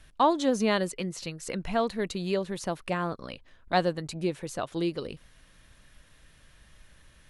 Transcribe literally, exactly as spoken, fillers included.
All Josiana's instincts impelled her to yield herself gallantly, rather than to give herself legally.